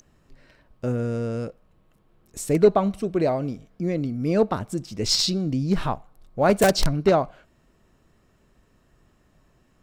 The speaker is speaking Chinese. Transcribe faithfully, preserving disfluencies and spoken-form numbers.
呃，谁都帮助不了你，因为你没有把自己的心理好。我一直在强调，